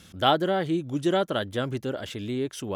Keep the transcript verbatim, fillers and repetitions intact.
दादरा ही गुजरात राज्यांभितर आशिल्ली एक सुवात.